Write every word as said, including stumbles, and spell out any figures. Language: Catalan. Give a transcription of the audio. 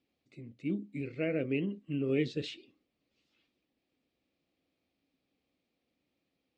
Distintiu i rarament no és així.